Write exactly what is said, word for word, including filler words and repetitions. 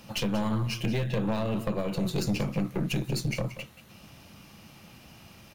Achevan studierte Wahlverwaltungswissenschaft und Politikwissenschaft.